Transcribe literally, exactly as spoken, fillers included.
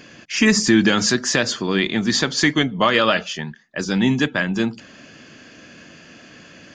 She stood unsuccessfully in the subsequent by-election as an independent candidate.